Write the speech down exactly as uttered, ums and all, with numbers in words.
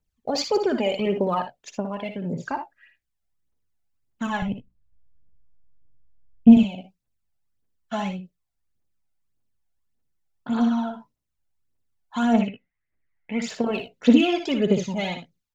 お仕事で英語は使われるんですか？はい。ええ、はい。ああ、はい。え、すごい。クリエイティブですね。